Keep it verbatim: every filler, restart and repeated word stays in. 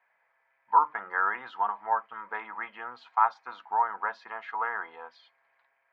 Burpengary is one of Moreton Bay Region's fastest growing residential areas.